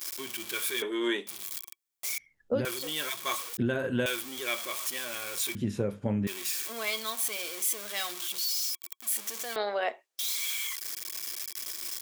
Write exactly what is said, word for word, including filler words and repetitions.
Oui, tout à fait, oui, oui. Okay. L'avenir appart... La, l'avenir appartient à ceux qui savent prendre des risques. Ouais, non, c'est, c'est vrai en plus. C'est totalement vrai.